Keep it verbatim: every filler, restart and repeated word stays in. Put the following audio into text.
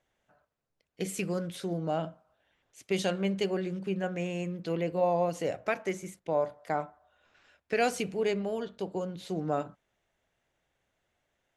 E si consuma, specialmente con l'inquinamento, le cose, a parte si sporca, però si pure molto consuma.